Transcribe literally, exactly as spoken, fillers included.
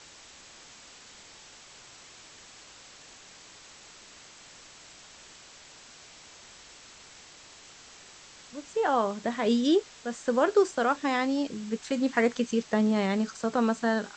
بُصّي آه، ده حقيقي، بس برضه الصراحة يعني بتفيدني في حاجات كتير تانية يعني خاصةً مثلًا